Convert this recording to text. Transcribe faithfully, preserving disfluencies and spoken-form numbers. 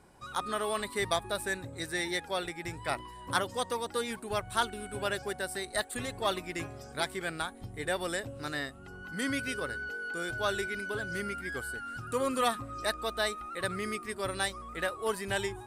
আপনারা অনেকেই ভাবতেছেন এই যে এ কোয়ালিটি গ্রিডিং কার, আর কত কত ইউটিউবার ফালতু ইউটিউবারে কইতাছে অ্যাকচুয়ালি কোয়ালিটি গ্রিডিং রাখিবেন না, এটা বলে মানে মিমিক্রি করে। তো এই কোয়ালিটি গ্রিডিং বলে মিমিক্রি করছে। তো বন্ধুরা এক কথায় এটা মিমিক্রি করে নাই, এটা অরিজিনালি